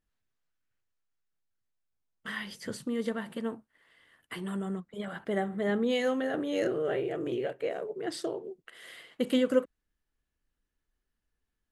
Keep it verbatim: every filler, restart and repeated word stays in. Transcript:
Ay, Dios mío, ya va, que no. Ay, no, no, no, que ya va, espera, me da miedo, me da miedo. Ay, amiga, ¿qué hago? Me asomo. Es que yo creo